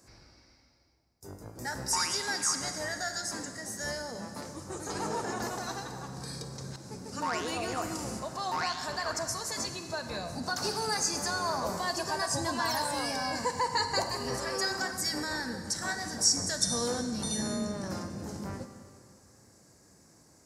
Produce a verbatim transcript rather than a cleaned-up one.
납치지만 집에 데려다줬으면 좋겠어요. 오빠 오빠 가다가 저 소세지 김밥이요. 오빠 피곤하시죠? 오빠 피곤하시면 말하세요. 살짝 같지만 차 안에서 진짜 저런 얘기를 합니다.